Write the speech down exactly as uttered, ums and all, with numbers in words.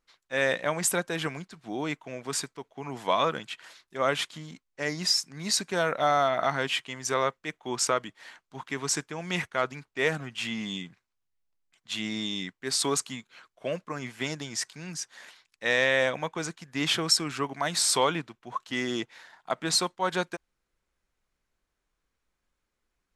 É é uma estratégia muito boa e como você tocou no Valorant, eu acho que é isso nisso que a a a Riot Games ela pecou, sabe. Porque você tem um mercado interno de de pessoas que compram e vendem skins, é uma coisa que deixa o seu jogo mais sólido, porque a pessoa pode até